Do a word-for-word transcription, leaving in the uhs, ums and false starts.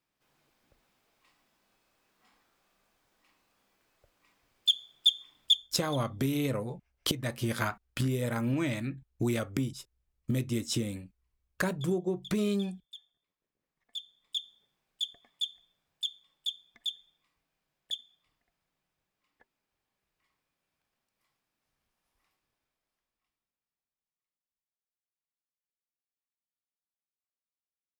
Cawa abiro ki dakika pyera angwen wi abic me dieceng ka duogo piny.